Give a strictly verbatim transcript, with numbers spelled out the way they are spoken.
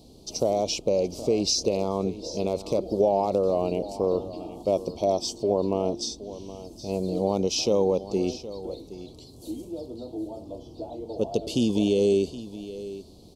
trash bag face down, and I've kept water on it for about the past four months. And I wanted to show what the what the P V A